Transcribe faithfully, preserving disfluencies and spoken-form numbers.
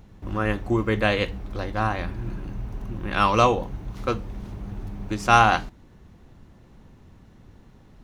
ทำไมกูไปไดเอทอะไรได้อะไม่เอาแล้วก็พิซซ่า